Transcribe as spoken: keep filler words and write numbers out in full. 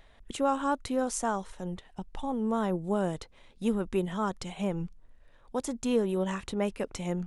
But you are hard to yourself, and upon my word, you have been hard to him. What a deal you will have to make up to him.